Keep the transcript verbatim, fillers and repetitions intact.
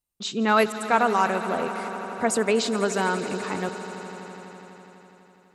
You know, it's got a lot of, like, preservationalism and kind of